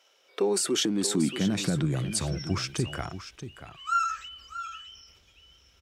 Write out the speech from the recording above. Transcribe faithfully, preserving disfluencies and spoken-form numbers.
Tu słyszymy sójkę naśladującą puszczyka.